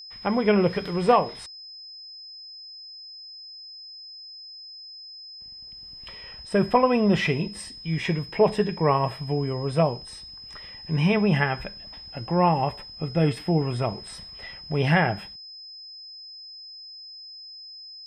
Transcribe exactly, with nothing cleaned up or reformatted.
and we're going to look at the results. So following the sheets, you should have plotted a graph of all your results. And here we have a graph of those four results. We have